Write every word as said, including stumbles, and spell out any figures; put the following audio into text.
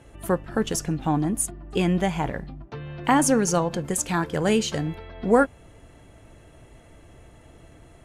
for purchase components in the header. As a result of this calculation, work